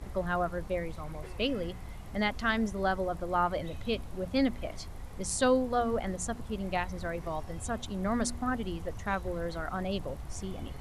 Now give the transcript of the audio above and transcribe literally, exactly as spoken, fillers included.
however, varies almost daily, and at times the level of the lava in the pit within a pit is so low and the suffocating gases are evolved in such enormous quantities that travelers are unable to see anything.